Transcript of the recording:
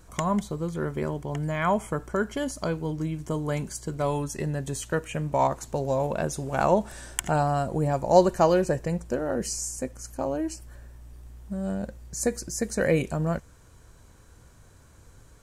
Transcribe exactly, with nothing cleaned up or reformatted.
dot com. So those are available now for purchase. I will leave the links to those in the description box below as well. Uh, we have all the colors. I think there are six colors. Uh, six, six or eight. I'm not